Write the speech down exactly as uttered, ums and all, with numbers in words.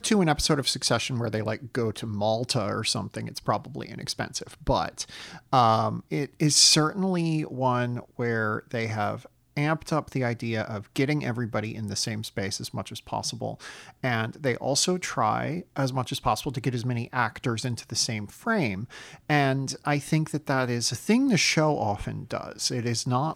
to an episode of Succession where they like go to Malta or something, it's probably inexpensive. But um, it is certainly one where they have amped up the idea of getting everybody in the same space as much as possible. And they also try as much as possible to get as many actors into the same frame. And I think that that is a thing the show often does. It is not